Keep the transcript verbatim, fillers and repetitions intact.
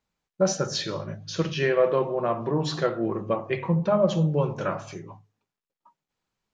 La stazione sorgeva dopo una brusca curva e contava su un buon traffico.